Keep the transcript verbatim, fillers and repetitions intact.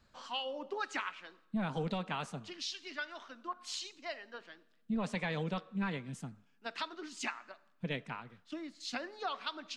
好多假神，因為好多假神。這個世界上有很多欺騙人的神，呢個世界有好多呃人嘅神，那他們都是假的，佢哋係假嘅。所以神要他們知